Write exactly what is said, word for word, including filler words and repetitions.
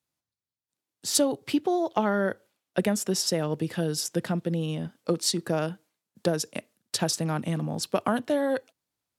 So people are against this sale because the company Otsuka does a- testing on animals, but aren't there